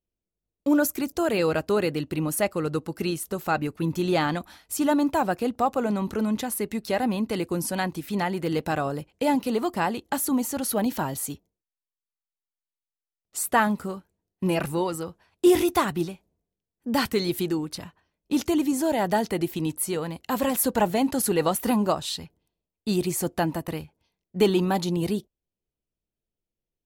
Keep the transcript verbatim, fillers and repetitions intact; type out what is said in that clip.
Uno scrittore e oratore del primo secolo dopo Cristo, Fabio Quintiliano, si lamentava che il popolo non pronunciasse più chiaramente le consonanti finali delle parole e anche le vocali assumessero suoni falsi. Stanco, nervoso, irritabile. Dategli fiducia. Il televisore ad alta definizione avrà il sopravvento sulle vostre angosce. Iris ottantatré. Delle immagini ricche.